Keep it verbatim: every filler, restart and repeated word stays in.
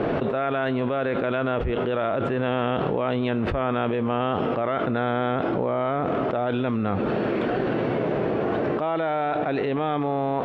تعالى أن يبارك لنا في قراءتنا وأن ينفعنا بما قرأنا وتعلمنا. قال الإمام